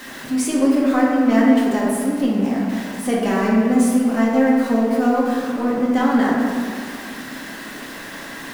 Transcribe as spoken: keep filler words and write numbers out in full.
You see, we can hardly manage without sleeping there, said Guy. We're going to sleep either in Coco or at Madonna.